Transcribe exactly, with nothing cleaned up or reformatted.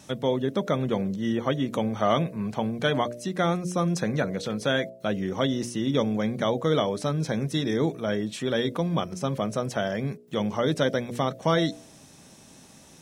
內部亦都更容易可以共享唔同計劃之間申請人嘅信息，例如可以使用永久居留申請資料嚟處理公民身份申請，容許制定法規。